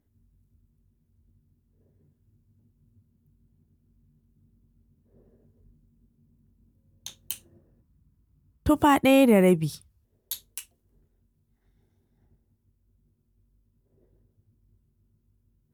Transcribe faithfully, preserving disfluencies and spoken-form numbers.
Tufa ɗaya da rabi.